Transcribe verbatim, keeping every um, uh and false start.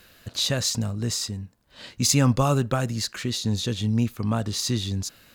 Chest, now listen. You see, I'm bothered by these Christians judging me for my decisions.